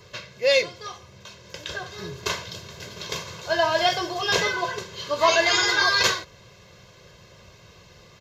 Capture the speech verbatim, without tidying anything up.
Game! Wala, wala itong buko ng tumbok. Mabagal naman ng buko.